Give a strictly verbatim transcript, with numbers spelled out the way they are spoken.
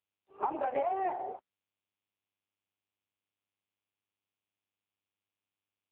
हम गधे हैं?